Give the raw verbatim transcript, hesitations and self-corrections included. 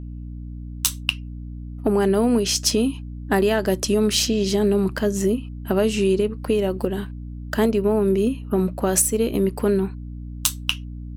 Omwana w'omwishiki ari ahagati y'omushaija n'omukazi abajwaire ebikwiragura kandi bombi bamukwatsire emikono.